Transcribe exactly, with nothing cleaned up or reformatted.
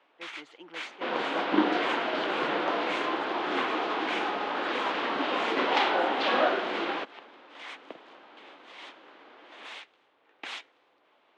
Business English skills.